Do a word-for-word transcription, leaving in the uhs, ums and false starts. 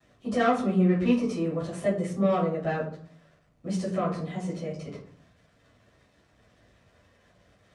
He tells me he repeated to you what I said this morning about... Mister Thornton hesitated.